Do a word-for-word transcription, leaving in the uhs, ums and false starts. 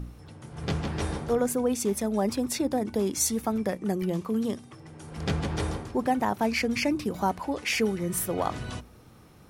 俄罗斯威胁将完全切断对西方的能源供应。乌干达发生山体滑坡，十五人死亡。